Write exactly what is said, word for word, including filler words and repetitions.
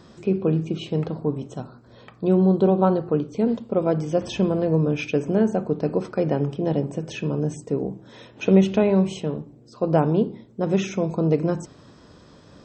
Policji w Świętochłowicach. Nieumundurowany policjant prowadzi zatrzymanego mężczyznę zakutego w kajdanki na ręce trzymane z tyłu. Przemieszczają się schodami na wyższą kondygnację.